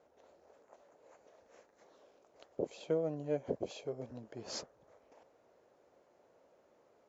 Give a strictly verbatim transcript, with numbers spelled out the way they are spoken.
все не все небес.